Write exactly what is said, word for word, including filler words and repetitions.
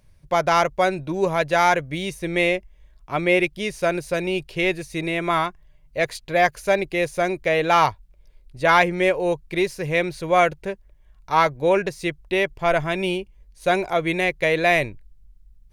पदार्पण दू हजार बीसमे अमेरिकी सनसनीखेज सिनेमा एक्सट्रैक्शन के सङ्ग कयलाह, जाहिमे ओ क्रिस हेम्सवर्थ आ गोल्डशिफ्टे फरहनी सङ्ग अभिनय कयलनि।